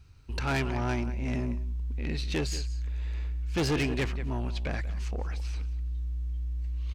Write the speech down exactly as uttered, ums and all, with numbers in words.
timeline, and it's just visiting different moments back and forth.